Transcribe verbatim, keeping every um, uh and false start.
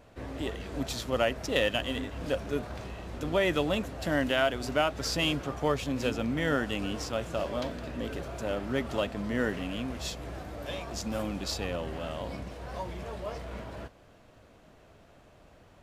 Yeah, which is what I did. I, it, the, the, the way the length turned out, it was about the same proportions as a mirror dinghy, so I thought, well, I could make it uh, rigged like a mirror dinghy, which is known to sail well.